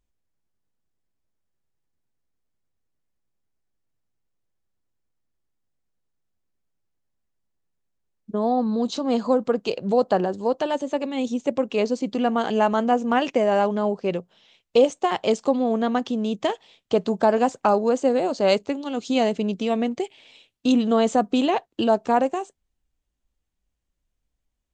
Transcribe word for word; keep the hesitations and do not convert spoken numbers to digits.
No, mucho mejor porque bótalas, bótalas esa que me dijiste porque eso si tú la, ma- la mandas mal te da un agujero. Esta es como una maquinita que tú cargas a U S B, o sea, es tecnología definitivamente, y no esa pila, la cargas.